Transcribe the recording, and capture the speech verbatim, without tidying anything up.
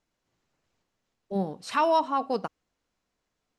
어, 샤워하고 나,